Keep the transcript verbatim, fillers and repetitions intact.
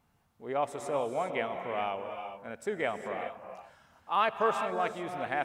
We also sell a one gallon per hour and a two gallon per hour. I personally like using the half